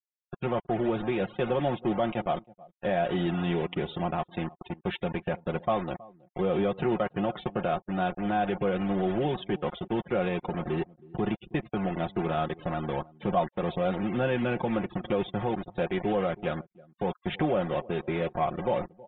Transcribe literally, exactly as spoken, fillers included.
det var på H S B C, det var någon storbank i alla fall eh, i New York just, som hade haft sin, sin första bekräftade fall nu. Och jag, jag tror verkligen också på det att när, när det börjar nå Wall Street också, då tror jag det kommer bli på riktigt för många stora liksom ändå förvaltare och så. När det, när det kommer liksom close to home så är det då verkligen folk förstår ändå att det, det är på allvar.